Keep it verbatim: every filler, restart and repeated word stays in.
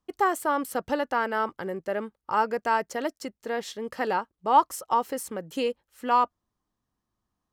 एतासां सफलतानाम् अनन्तरम् आगता चलच्चित्र शृङ्खला बाक्स् आफिस् मध्ये फ्लॉप्।